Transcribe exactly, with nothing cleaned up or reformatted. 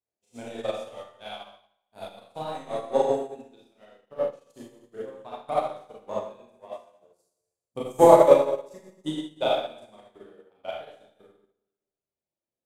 many of us are now uh, applying our global interdisciplinary approach to real time projects for development in philosophers. But before I go too deep dive into my career, I'm back at